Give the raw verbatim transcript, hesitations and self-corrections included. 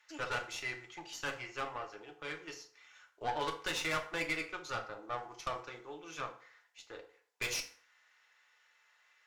Bu kadar bir şeye bütün kişisel hijyen malzemeni koyabilirsin. O alıp da şey yapmaya gerek yok zaten. Ben bu çantayı dolduracağım. İşte beş